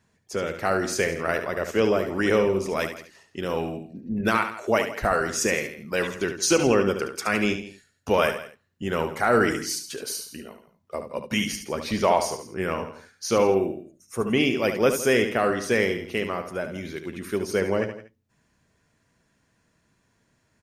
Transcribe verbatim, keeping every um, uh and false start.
to Kairi Sane, right? Like, I feel like Riho is like, you know, not quite Kairi Sane. They're, they're similar in that they're tiny, but, you know, Kairi's just, you know, a, a beast. Like, she's awesome, you know? So for me, like, let's say Kairi Sane came out to that music. Would you feel the same way?